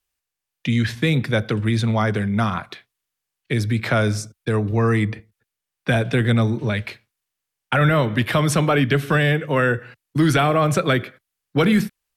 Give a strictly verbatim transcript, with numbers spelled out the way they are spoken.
do you think that the reason why they're not is because they're worried that they're going to, like, I don't know, become somebody different or lose out on something? Like, what do you think